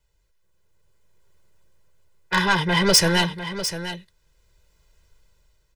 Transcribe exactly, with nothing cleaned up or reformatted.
Ajá, más emocional, más emocional.